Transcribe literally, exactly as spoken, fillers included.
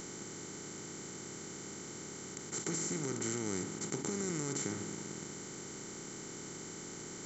спасибо джой спокойной ночи